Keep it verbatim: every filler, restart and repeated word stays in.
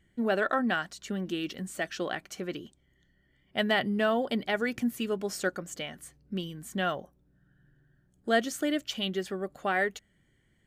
whether or not to engage in sexual activity, and that no in every conceivable circumstance means no. Legislative changes were required